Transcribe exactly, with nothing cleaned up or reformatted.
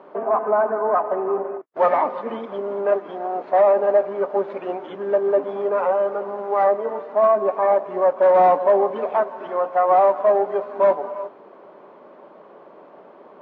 الرحمن الرحيم والعصر إن الإنسان لفي خسر إلا الذين آمنوا وعملوا الصالحات وتواصوا بالحق وتواصوا بالصبر.